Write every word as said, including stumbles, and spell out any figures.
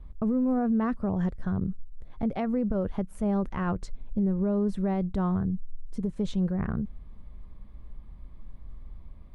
A rumor of mackerel had come, and every boat had sailed out in the rose-red dawn to the fishing ground.